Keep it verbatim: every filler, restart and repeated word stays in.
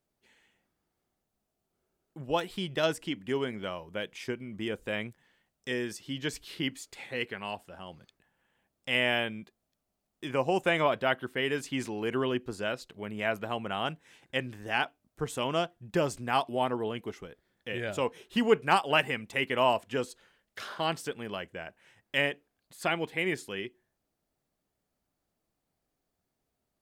What he does keep doing, though, that shouldn't be a thing, is he just keeps taking off the helmet. And the whole thing about Doctor Fate is he's literally possessed when he has the helmet on, and that persona does not want to relinquish it. Yeah. So he would not let him take it off just constantly like that. And simultaneously,